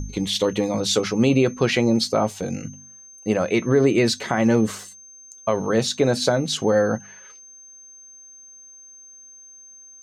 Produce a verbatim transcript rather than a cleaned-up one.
You can start doing all the social media pushing and stuff. And, you know, it really is kind of a risk in a sense where